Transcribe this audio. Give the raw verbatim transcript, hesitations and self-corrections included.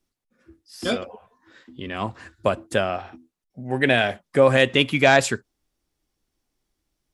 So, yep. you know, but uh, we're going to go ahead. Thank you guys for